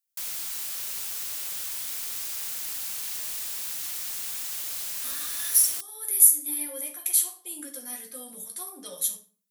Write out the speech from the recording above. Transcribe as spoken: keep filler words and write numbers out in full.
ああ、そうですね。お出かけショッピングとなると、もうほとんどショッ